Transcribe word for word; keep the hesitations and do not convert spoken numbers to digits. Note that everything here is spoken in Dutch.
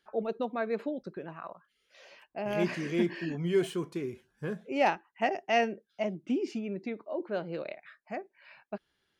om het nog maar weer vol te kunnen houden. Uh, Retiré pour mieux sauter. Hè? Ja, hè? En, en die zie je natuurlijk ook wel heel erg. Hè? We